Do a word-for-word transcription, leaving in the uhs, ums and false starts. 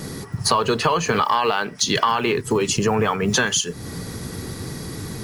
早就挑选了阿兰及阿烈作为其中两名战士。